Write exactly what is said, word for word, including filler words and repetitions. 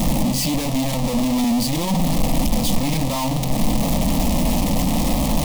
We see that we have W one M zero. Let's bring it down.